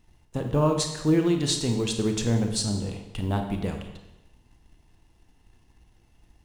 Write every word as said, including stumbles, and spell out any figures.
That dogs clearly distinguish the return of Sunday cannot be doubted.